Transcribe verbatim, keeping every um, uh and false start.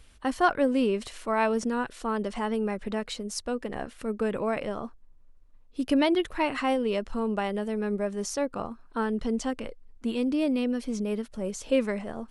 I felt relieved, for I was not fond of having my productions spoken of, for good or ill. He commended quite highly a poem by another member of the circle, on Pentucket, the Indian name of his native place, Haverhill,